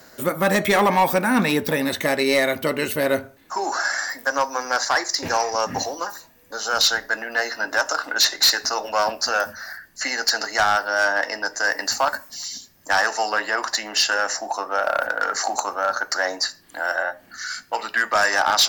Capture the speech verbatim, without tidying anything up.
Wat, wat heb je allemaal gedaan in je trainerscarrière tot dusver? Oeh, ik ben op mijn vijftien al uh, begonnen. Dus uh, ik ben nu negenendertig, dus ik zit uh, onderhand uh, vierentwintig jaar uh, in, het, uh, in het vak. Ja, heel veel uh, jeugdteams uh, vroeger, uh, vroeger uh, getraind. Uh, op de duur bij uh, A C